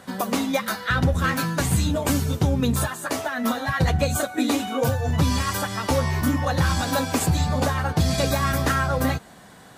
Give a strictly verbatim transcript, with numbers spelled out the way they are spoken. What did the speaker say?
Pamilya ang amo kahit na sino ang tutuming sasaktan, malalagay sa peligro. Uuwi nga sa kahon, ni wala man lang testigo. Darating kaya ang araw na